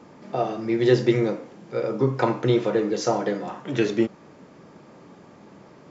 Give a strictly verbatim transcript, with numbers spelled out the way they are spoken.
uh, maybe just being a, a good company for them, because some of them are just being